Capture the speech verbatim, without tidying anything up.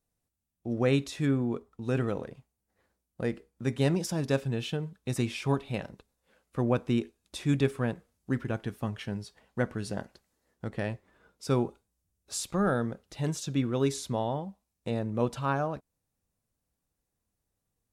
way too literally. Like, the gamete size definition is a shorthand for what the two different reproductive functions represent, okay? So sperm tends to be really small and motile.